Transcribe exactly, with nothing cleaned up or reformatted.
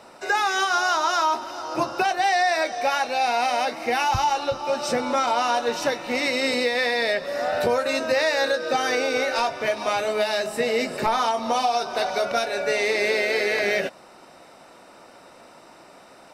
पुत्रे कर ख्याल तुझ मार शकीए थोड़ी देर ताई आपे मर वैसी खा मौत अकबर दे।